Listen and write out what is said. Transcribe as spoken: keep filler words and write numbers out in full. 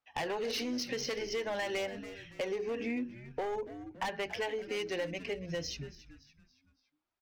À l'origine spécialisée dans la laine, elle évolue au avec l'arrivée de la mécanisation.